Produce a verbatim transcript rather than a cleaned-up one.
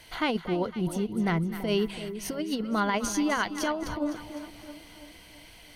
泰国以及南非，所以马来西亚交通